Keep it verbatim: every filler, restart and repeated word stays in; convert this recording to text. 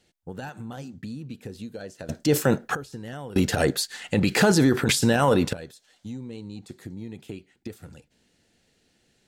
Well, that might be because you guys have different personality types. And because of your personality types, you may need to communicate differently.